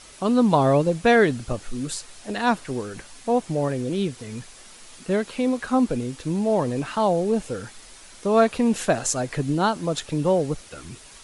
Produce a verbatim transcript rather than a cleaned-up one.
On the morrow they buried the papoose, and afterward, both morning and evening, there came a company to mourn and howl with her, though I confess I could not much condole with them.